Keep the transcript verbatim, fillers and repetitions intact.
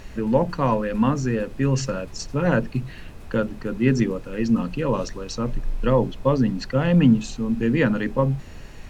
lokālie mazie pilsētas svētki, kad, kad iedzīvotāji iznāk ielās, lai satiktu draugus, paziņas, kaimiņus, un pie viena arī